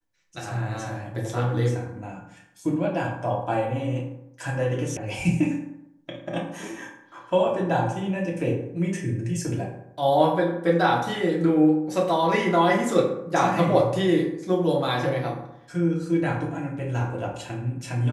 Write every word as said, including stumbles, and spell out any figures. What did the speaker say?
อ่าใช่ใช่เป็นสามเล่ม สามดาบคุณว่าดาบต่อไปนี่คันไดเดกิใส่เพราะว่าเป็นดาบที่น่าจะเกรดไม่ถึงที่สุดแหละอ๋อเป็นเป็นดาบที่ดูสตอรี่น้อยที่สุดจากใช่ทั้งหมดที่รวบรวมมาใช่ไหมครับคือคือดาบทุกอันมันเป็นดาบระดับชั้นชั้น